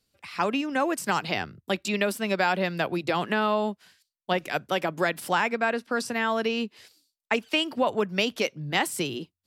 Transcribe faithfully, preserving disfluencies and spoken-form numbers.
how do you know it's not him? Like, do you know something about him that we don't know? Like a, like a red flag about his personality? I think what would make it messy